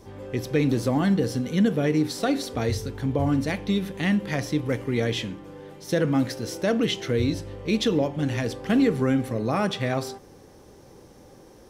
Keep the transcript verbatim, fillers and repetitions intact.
It's been designed as an innovative, safe space that combines active and passive recreation. Set amongst established trees, each allotment has plenty of room for a large house